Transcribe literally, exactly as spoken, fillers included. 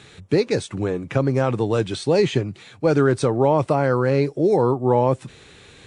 biggest win coming out of the legislation, whether it's a Roth I R A or Roth